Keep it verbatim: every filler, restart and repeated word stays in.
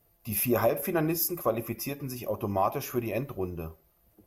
Die vier Halbfinalisten qualifizierten sich automatisch für die Endrunde.